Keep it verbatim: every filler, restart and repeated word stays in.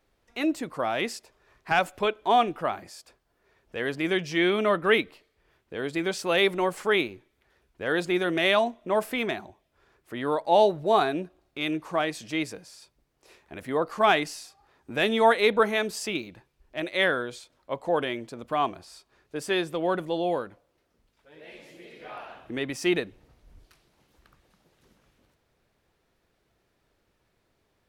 into Christ have put on Christ. There is neither Jew nor Greek. There is neither slave nor free. There is neither male nor female. For you are all one in Christ Jesus. And if you are Christ's, then you are Abraham's seed and heirs according to the promise. This is the word of the Lord. Thanks be to God. You may be seated.